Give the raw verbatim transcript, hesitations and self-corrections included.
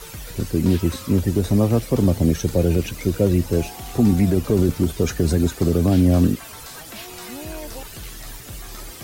To nie, nie tylko sama platforma, tam jeszcze parę rzeczy przy okazji też. Punkt widokowy plus troszkę zagospodarowania.